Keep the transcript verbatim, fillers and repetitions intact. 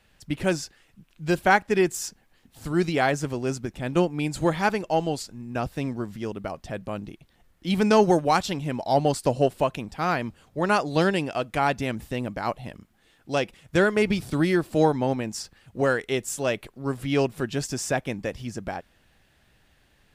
It's because the fact that it's through the eyes of Elizabeth Kendall means we're having almost nothing revealed about Ted Bundy. Even though we're watching him almost the whole fucking time, we're not learning a goddamn thing about him. Like, there are maybe three or four moments where it's, like, revealed for just a second that he's a bad...